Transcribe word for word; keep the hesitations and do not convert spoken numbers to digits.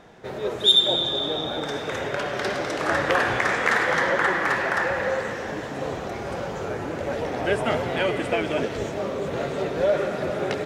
Vesna, evo ti stavi dolje.